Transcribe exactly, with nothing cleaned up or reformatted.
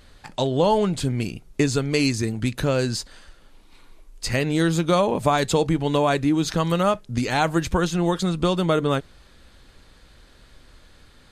alone to me is amazing, because ten years ago, if I had told people no I D was coming up, the average person who works in this building might have been like,